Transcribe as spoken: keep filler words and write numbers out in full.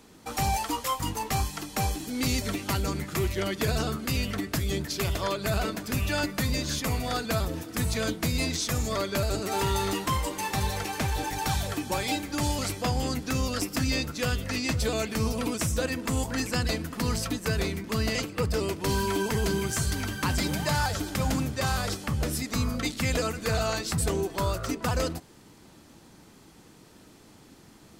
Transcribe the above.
میدونی الان کجایم، میدونی توی این چه حالم، تو جاده شمالم، تو جاده شمالم، با این دوست با اون دوست توی جاده جالوس، داریم بوق میزنیم کورس میزنیم با یک اتوبوس. از این دشت به اون دشت رسیدیم به کلار دشت، سوغاتی برات